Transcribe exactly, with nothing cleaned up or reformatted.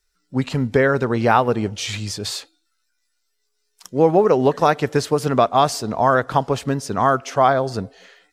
we can bear the reality of Jesus. Lord, what would it look like if this wasn't about us and our accomplishments and our trials and